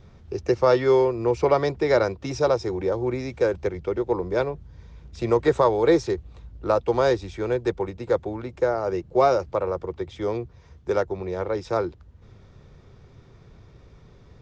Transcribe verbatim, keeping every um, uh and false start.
Este fallo no solamente garantiza la seguridad jurídica del territorio colombiano, sino que favorece la toma de decisiones de política pública adecuadas para la protección de la comunidad raizal.